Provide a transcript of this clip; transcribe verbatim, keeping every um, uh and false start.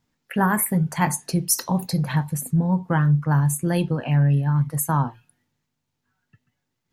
Glass and test tubes often have a small ground glass label area on the side.